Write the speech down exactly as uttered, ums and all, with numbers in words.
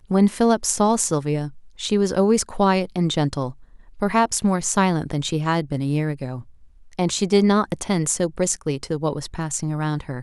When Philip saw Sylvia, she was always quiet and gentle, perhaps more silent than she had been a year ago, and she did not attend so briskly to what was passing around her.